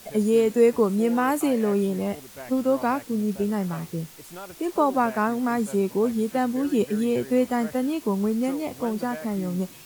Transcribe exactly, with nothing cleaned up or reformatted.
အရေးအသွေးကိုမြင်မားစေလိုရင်လည်းသူတို့ကကူညီပေးနိုင်ပါတယ်။တင်ပေါ်ပါကောင်းမှရေကိုရေတန်ဘူးရေအရေးအသွေးတိုင်းတစ်နေ့ကိုငွေညံ့ညံ့ကုန်ကြခံရုံနဲ့